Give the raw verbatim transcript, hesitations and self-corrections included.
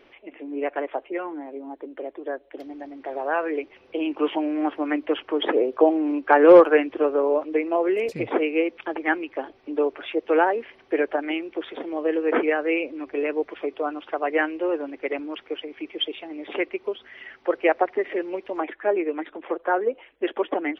encendida a calefacción, había unha temperatura tremendamente agradable e incluso en uns momentos pois, eh, con calor dentro do, do inmoble, sí. Que segue a dinámica do proxecto Life, pero tamén pois, ese modelo de cidade no que levo pois, oito anos traballando e onde queremos que os edificios sexan enerxéticos, porque aparte de ser moito máis cálido e máis confortable, despois tamén